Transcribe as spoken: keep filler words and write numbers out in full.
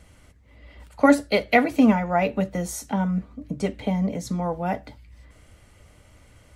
Of course, it, everything I write with this um, dip pen is more what?